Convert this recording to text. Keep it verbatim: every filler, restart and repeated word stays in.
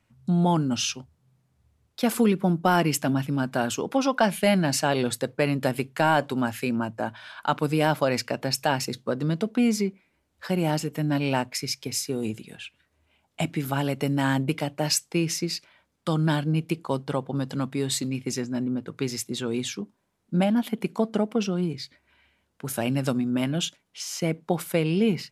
μόνος σου. Και αφού λοιπόν πάρεις τα μαθήματά σου, όπως ο καθένας άλλωστε παίρνει τα δικά του μαθήματα από διάφορες καταστάσεις που αντιμετωπίζει, χρειάζεται να αλλάξεις κι εσύ ο ίδιος. Επιβάλλεται να αντικαταστήσεις τον αρνητικό τρόπο με τον οποίο συνήθιζες να αντιμετωπίζεις τη ζωή σου με ένα θετικό τρόπο ζωής, που θα είναι δομημένος σε επωφελείς